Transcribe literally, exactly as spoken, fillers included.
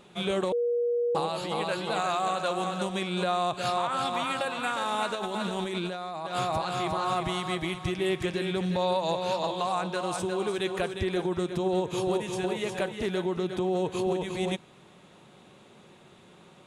ആ വീടല്ലാതെ ഒന്നുമില്ല, ആ വീടല്ലാതെ ഒന്നുമില്ല. ഫാത്തിമ ബീവി വീട്ടിലേക്ക് ചെല്ലുമ്പോ അല്ലാഹുവിന്റെ റസൂൽ ഒരു കട്ടില് കൊടുത്തു, ഒരു ചെറിയ കട്ടില് കൊടുത്തു, ഒരു